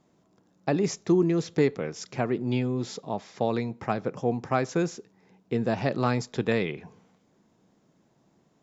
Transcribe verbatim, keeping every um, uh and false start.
At least two newspapers carried news of falling private home prices in their headlines today.